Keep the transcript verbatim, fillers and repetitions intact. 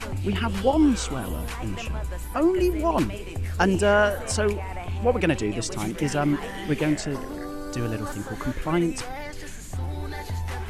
We have one swear word in the show. Only one. And uh, so what we're going to do this time is um, we're going to do a little thing called compliant